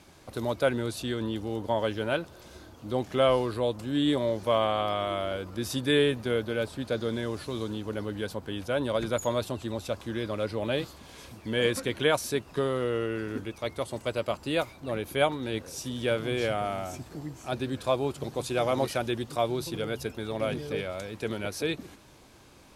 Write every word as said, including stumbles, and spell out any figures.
départemental, mais aussi au niveau grand régional. Donc là, aujourd'hui, on va décider de, de la suite à donner aux choses au niveau de la mobilisation paysanne. Il y aura des informations qui vont circuler dans la journée. Mais ce qui est clair, c'est que les tracteurs sont prêts à partir dans les fermes. Mais que s'il y avait un, un début de travaux, parce qu'on considère vraiment que c'est un début de travaux si la cette maison-là était, était menacée,